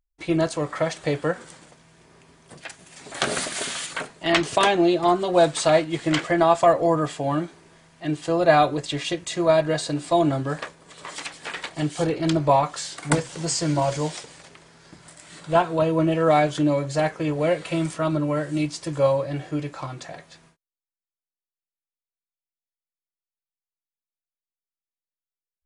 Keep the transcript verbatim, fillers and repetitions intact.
peanuts or crushed paper. And finally, on the website, you can print off our order form and fill it out with your ship to address and phone number and put it in the box with the SIM module. That way, when it arrives, you know exactly where it came from and where it needs to go and who to contact.